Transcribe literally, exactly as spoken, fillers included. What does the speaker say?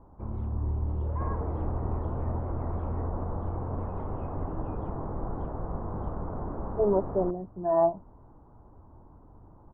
Emociones, nada.